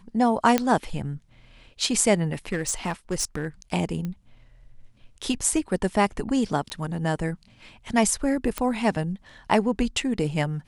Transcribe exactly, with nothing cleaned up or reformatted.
no, I love him," she said in a fierce half-whisper, adding, "Keep secret the fact that we loved one another, and I swear before heaven I will be true to him